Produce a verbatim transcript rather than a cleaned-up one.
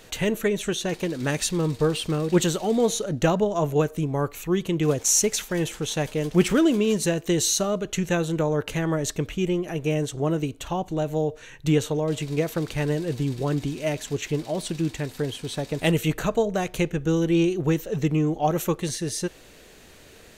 ten frames per second maximum burst mode, which is almost a double of what the Mark three can do at six frames per second, which really means that this sub two thousand dollar camera is competing against one of the top level D S L Rs you can get from Canon, the one D X, which can also do ten frames per second. And if you couple that capability with the new autofocus system,